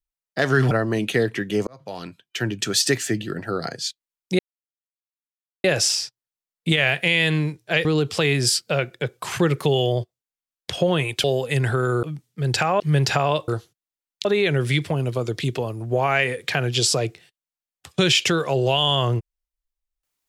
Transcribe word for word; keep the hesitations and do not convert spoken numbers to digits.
everyone our main character gave up on turned into a stick figure in her eyes. Yeah. Yes. Yeah. And it really plays a, a critical point in her mental mentality and her viewpoint of other people and why it kind of just like pushed her along